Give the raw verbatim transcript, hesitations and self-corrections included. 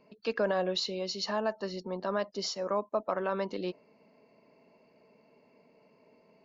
pikki kõnelusi ja siis hääletasid mind ametisse Euroopa Parlamendi liikmeks.